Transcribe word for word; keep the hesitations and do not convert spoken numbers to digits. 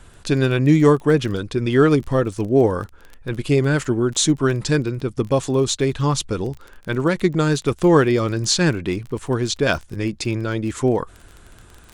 in a New York regiment in the early part of the war, and became afterward superintendent of the Buffalo State Hospital and a recognized authority on insanity before his death in eighteen ninety-four.